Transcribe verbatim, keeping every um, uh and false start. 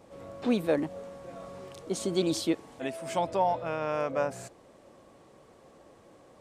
où ils veulent. Et c'est délicieux. Les fous chantants, euh, bah,